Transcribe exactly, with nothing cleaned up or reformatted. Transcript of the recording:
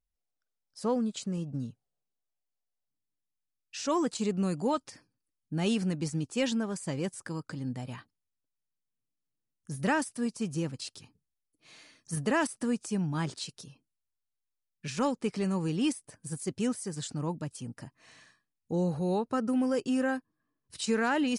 Солнечные дни. Шел очередной год наивно-безмятежного советского календаря. Здравствуйте, девочки! Здравствуйте, мальчики! Желтый кленовый лист зацепился за шнурок ботинка. «Ого!» — подумала Ира. «Вчера листья